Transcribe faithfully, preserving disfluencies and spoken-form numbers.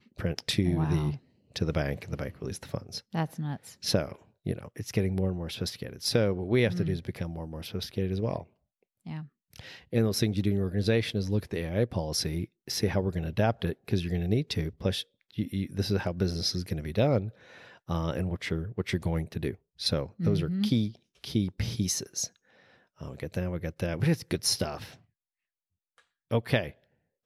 print to wow. the to the bank, and the bank released the funds. That's nuts. So, you know, it's getting more and more sophisticated. So what we have mm. to do is become more and more sophisticated as well. Yeah. And those things you do in your organization is look at the A I policy, see how we're going to adapt it, because you're going to need to. Plus, you, you, this is how business is going to be done, uh, and what you're what you're going to do. So those mm-hmm. are key key pieces. Oh, we got that. We got that. We got good stuff. Okay.